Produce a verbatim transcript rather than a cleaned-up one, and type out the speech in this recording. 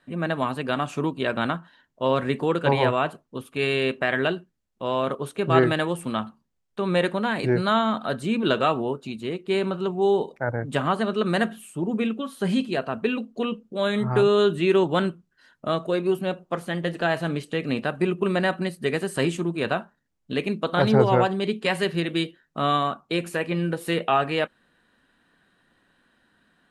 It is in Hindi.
ये मैंने वहां से गाना शुरू किया, गाना और रिकॉर्ड करी ओहो। आवाज उसके पैरेलल, और उसके बाद जी। मैंने वो सुना। तो मेरे को ना जी। इतना अजीब लगा वो चीजें कि मतलब वो अरे। जहां से मतलब मैंने शुरू बिल्कुल सही किया था, बिल्कुल पॉइंट हाँ। जीरो वन, कोई भी उसमें परसेंटेज का ऐसा मिस्टेक नहीं था, बिल्कुल मैंने अपनी जगह से सही शुरू किया था। लेकिन पता नहीं अच्छा वो अच्छा। आवाज मेरी कैसे फिर भी अ, एक सेकंड से आगे